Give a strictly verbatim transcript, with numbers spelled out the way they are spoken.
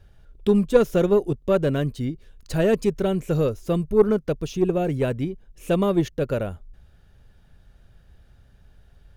तुमच्या सर्व उत्पादनांची छायाचित्रांसह संपूर्ण तपशीलवार यादी समाविष्ट करा.